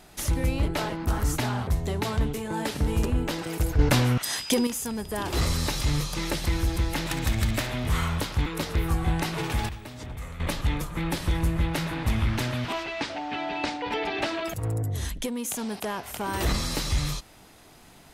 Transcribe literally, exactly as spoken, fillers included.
Scream like my style, they wanna be like me. Give me some of that. Give me some of that fire.